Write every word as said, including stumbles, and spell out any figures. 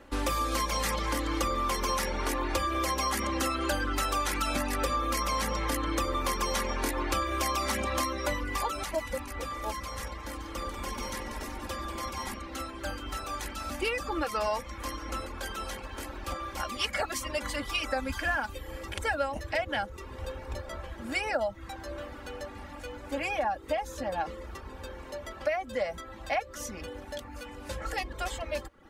Τι έχουμε εδώ? Βγήκαμε στην εξοχή, τα μικρά. Κοίτα εδώ, ένα, δύο, τρία, τέσσερα, πέντε, έξι. Δεν είναι τόσο μικρό.